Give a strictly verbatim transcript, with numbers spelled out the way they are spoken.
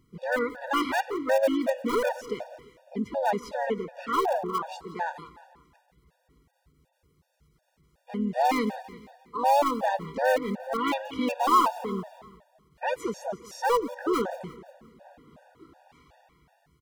And I hadn't really even noticed it until I started to power wash the guy. And then all that dirt and grime came off, and Francis looked so good.